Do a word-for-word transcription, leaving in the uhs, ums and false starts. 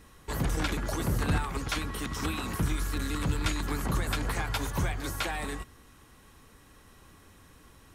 Pull the crystal out and drink your dreams. Lucid lunar movements, crescent cackles, crack the silent.